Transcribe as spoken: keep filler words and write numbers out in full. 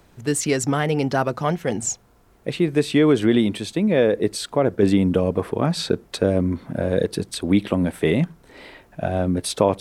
this year's Mining Indaba conference? Actually, this year was really interesting. Uh, it's quite a busy Indaba for us. It, um, uh, it's, it's a week-long affair. Um, it starts